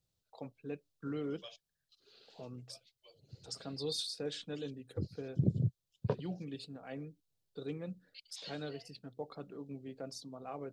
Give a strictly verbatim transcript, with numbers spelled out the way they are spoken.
komplett blöd. Und das kann so sehr schnell in die Köpfe der Jugendlichen eindringen, dass keiner richtig mehr Bock hat, irgendwie ganz normal Arbeit